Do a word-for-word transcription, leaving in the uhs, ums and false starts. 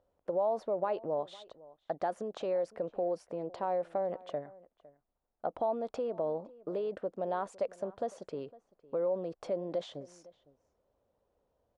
The walls were whitewashed. A dozen chairs composed the entire furniture. Upon the table, laid with monastic simplicity, were only tin dishes.